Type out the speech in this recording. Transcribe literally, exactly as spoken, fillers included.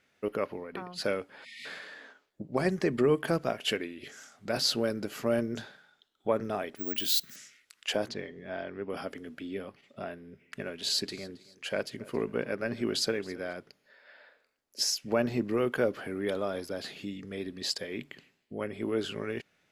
broke up already. Oh, So when they broke up, actually, that's when the friend, one night, we were just chatting and we were having a beer and, you know, just sitting and chatting for a bit. And then he was telling me that s- when he broke up, he realized that he made a mistake when he was in a relationship.